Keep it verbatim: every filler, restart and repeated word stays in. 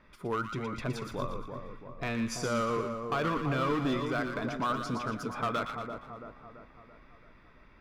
for doing TensorFlow. And so I don't know the exact benchmarks in terms of how that